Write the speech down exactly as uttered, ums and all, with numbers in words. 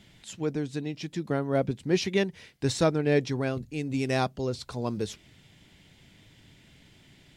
where there's an inch or two, Grand Rapids, Michigan. The southern edge around Indianapolis, Columbus.